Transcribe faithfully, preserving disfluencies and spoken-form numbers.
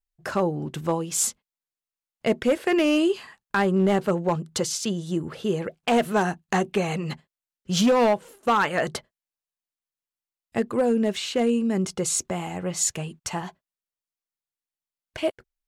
cold voice. "Epiphany, I never want to see you here ever again. You're fired." A groan of shame and despair escaped her. Pip